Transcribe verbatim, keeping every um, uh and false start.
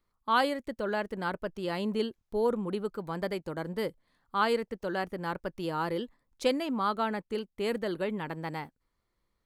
ஆயிரத்து தொள்ளாயிரத்து நாற்பத்தி ஐந்தில் போர் முடிவுக்கு வந்ததைத் தொடர்ந்து, ஆயிரத்து தொள்ளாயிரத்து நாற்பத்தி ஆறில் சென்னை மாகாணத்தில் தேர்தல்கள் நடந்தன.